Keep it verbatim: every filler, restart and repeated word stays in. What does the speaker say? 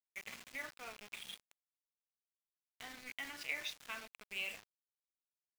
de kleurcodes. Um, en als eerste gaan we proberen